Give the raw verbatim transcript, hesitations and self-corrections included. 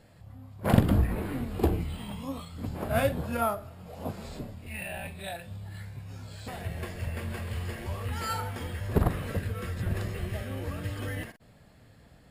Head jump. Yeah, I got it.